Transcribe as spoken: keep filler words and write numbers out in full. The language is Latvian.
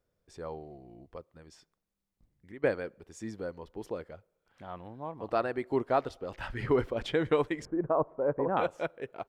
Es jau pat nevis gribēju, bet es izvēmos puslaikā. Jā, nu, normāli. Un tā nebija, kur katra spēle. Tā bija UEFA Champions League fināls spēle. Fināls? Jā.